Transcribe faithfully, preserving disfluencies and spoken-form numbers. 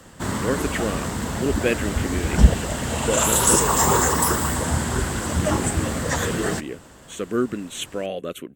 North of Toronto, little bedroom community. Suburban sprawl, that's what